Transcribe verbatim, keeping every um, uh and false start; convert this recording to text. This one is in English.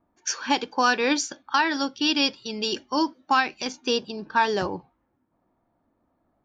Headquarters are located in the Oak Park estate in Carlow.